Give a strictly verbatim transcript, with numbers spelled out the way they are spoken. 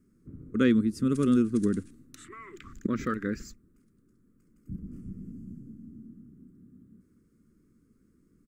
Por daí, morri de cima da varanda, eu tô gordo. One short, guys.